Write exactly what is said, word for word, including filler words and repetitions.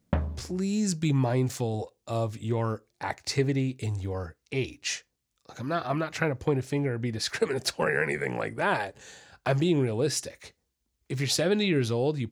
please be mindful of your activity and your age. Look, I'm not, I'm not trying to point a finger or be discriminatory or anything like that. I'm being realistic. If you're seventy years old, you